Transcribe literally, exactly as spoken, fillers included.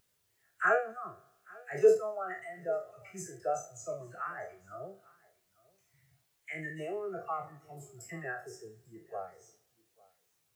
I don't know. I just don't want to end up a piece of dust in someone's eye, you know? And the nail in the coffin comes from Tim Matheson, he applies.